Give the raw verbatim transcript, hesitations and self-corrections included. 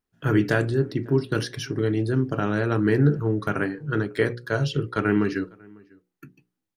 Habitatge tipus dels que s'organitzen paral·lelament a un carrer, en aquest cas el carrer Major.